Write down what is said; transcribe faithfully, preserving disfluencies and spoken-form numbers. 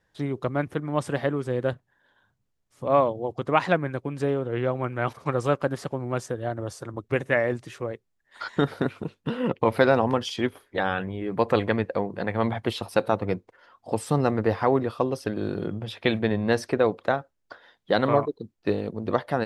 وكمان فيلم مصري حلو زي ده. فاه وكنت بحلم ان اكون زيه يوما ما وانا صغير، كان نفسي اكون ممثل يعني، بس لما كبرت عقلت شويه. هو فعلا عمر الشريف يعني بطل جامد قوي، انا كمان بحب الشخصيه بتاعته جدا، خصوصا لما بيحاول يخلص المشاكل بين الناس كده وبتاع. يعني انا مره اه. كنت كنت بحكي عن